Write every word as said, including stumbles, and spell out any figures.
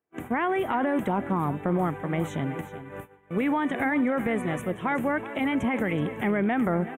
Crowley Auto dot com for more information. We want to earn your business with hard work and integrity. And remember,